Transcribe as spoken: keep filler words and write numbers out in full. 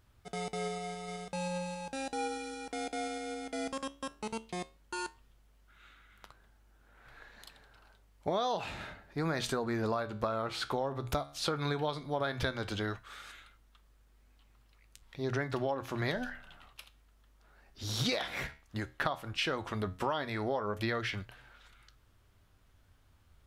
Well, you may still be delighted by our score, but that certainly wasn't what I intended to do. Can you drink the water from here? Yeah! You cough and choke from the briny water of the ocean.